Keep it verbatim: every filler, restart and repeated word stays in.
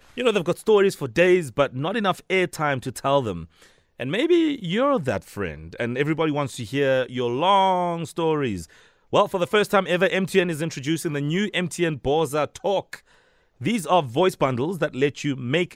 You know, they've got stories for days, but not enough airtime to tell them. And maybe you're that friend, and everybody wants to hear your long stories. Well, for the first time ever, M T N is introducing the new M T N Boza Talk. These are voice bundles that let you make